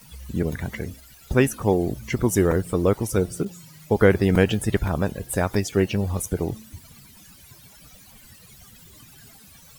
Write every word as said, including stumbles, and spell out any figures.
Yuin Country. Please call triple zero for local services or go to the emergency department at Southeast Regional Hospital.